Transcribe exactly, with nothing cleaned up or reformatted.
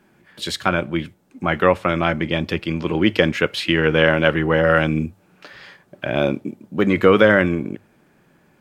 It's just kind of, we, my girlfriend and I began taking little weekend trips here, there, and everywhere. And, and when you go there and